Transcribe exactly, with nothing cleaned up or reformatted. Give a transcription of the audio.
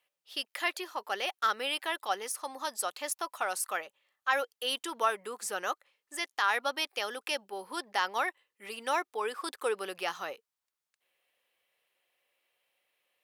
শিক্ষাৰ্থীসকলে আমেৰিকাৰ কলেজসমূহত যথেষ্ট খৰচ কৰে আৰু এইটো বৰ দুখজনক যে তাৰ বাবে তেওঁলোকে বহুত ডাঙৰ ঋণৰ পৰিশোধ কৰিবলগীয়া হয়।